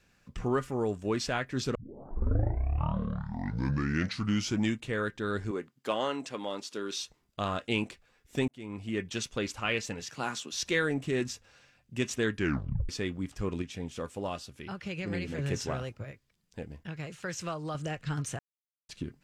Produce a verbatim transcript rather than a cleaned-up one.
peripheral voice actors at all. And then they introduce a new character who had gone to Monsters, uh, Incorporated, thinking he had just placed highest in his class, was scaring kids, gets there, dude, they say, we've totally changed our philosophy. Okay, get ready for this really quick. Hit me. Okay, first of all, love that concept. It's cute.